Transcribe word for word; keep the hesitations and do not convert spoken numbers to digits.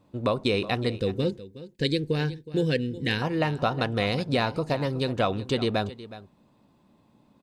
bảo vệ an ninh Tổ quốc. Thời gian qua, mô hình đã lan tỏa mạnh mẽ và có khả năng nhân rộng trên địa bàn.